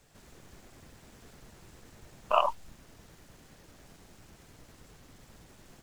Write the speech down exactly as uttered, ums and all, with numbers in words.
Chao.